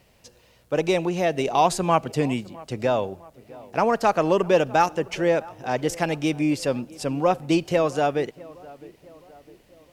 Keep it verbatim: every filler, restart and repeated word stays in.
But again, we had the awesome opportunity to go. And I want to talk a little bit about the trip, uh, just kind of give you some, some rough details of it.